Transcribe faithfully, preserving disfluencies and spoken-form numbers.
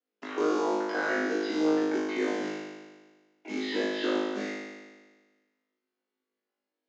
For a long time that he wanted to kill me. He said something.